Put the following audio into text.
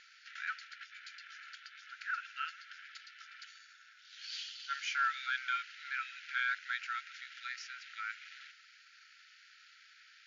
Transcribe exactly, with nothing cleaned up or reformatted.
I'm sure we'll end up middle of the pack, might drop a few places, but